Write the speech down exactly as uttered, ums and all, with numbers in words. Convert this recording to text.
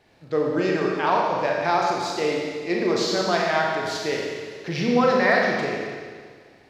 the reader out of that passive state into a semi-active state, because you want him agitated.